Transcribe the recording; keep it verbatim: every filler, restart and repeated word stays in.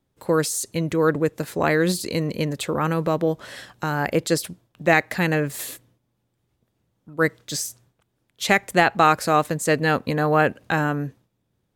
of course, endured with the Flyers in, in the Toronto bubble. Uh, it just, that kind of, Rick just checked that box off and said, no, you know what? Um,